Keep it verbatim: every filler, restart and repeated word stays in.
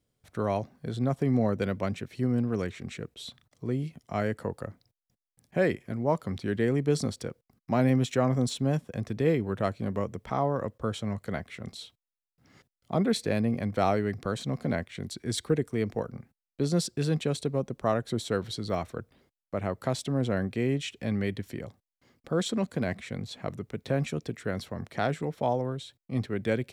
after all, is nothing more than a bunch of human relationships. Lee Iacocca. Hey, and welcome to your daily business tip. My name is Jonathan Smith, and today we're talking about the power of personal connections. Understanding and valuing personal connections is critically important. Business isn't just about the products or services offered, but how customers are engaged and made to feel. Personal connections have the potential to transform casual followers into a dedicated